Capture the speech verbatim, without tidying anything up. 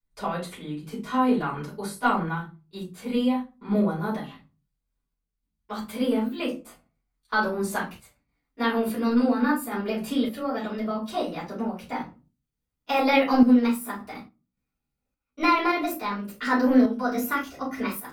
Ta ett flyg till Thailand och stanna i tre månader. Vad trevligt, hade hon sagt när hon för någon månad sedan blev tillfrågad om det var okej att de åkte. Eller om hon mässade. Närmare bestämt hade hon nog både sagt och mässat.